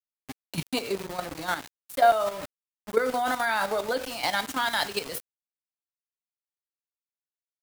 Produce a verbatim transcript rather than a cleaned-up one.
if you want to be honest. So we're going around, we're looking, and I'm trying not to get this